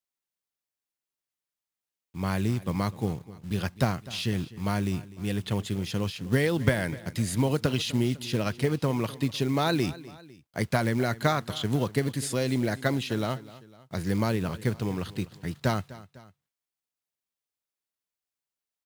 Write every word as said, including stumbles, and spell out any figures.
מאלי, במאקו, בירתה של מאלי מ-אלף תשע מאות שבעים ושלוש, ריילבנד, התזמורת הרשמית של הרכבת הממלכתית של מאלי. הייתה להם להקה, תחשבו, רכבת ישראל עם להקה משלה, אז למאלי, לרכבת הממלכתית, הייתה